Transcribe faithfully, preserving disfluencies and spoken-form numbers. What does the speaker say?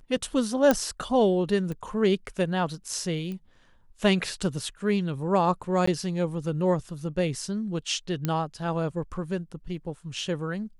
It was less cold in the creek than out at sea, thanks to the screen of rock rising over the north of the basin, which did not, however, prevent the people from shivering.